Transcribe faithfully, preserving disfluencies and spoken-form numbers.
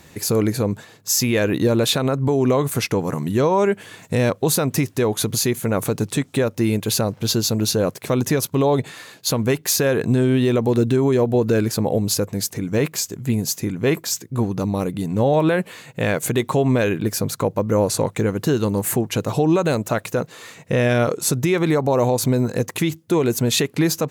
Så liksom ser, jag lär känna ett bolag, förstå vad de gör eh, och sen tittar jag också på siffrorna för att jag tycker att det är intressant, precis som du säger, att kvalitetsbolag som växer, nu gillar både du och jag både liksom omsättningstillväxt, vinsttillväxt, goda marginaler, eh, för det kommer liksom skapa bra saker över tid om de fortsätter hålla den takten. Eh, så det vill jag bara ha som en, ett kvitto eller som en checklista